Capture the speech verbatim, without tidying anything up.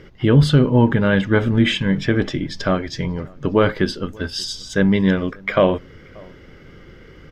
He also organized revolutionary activities targeting the workers of the Seminola Kov.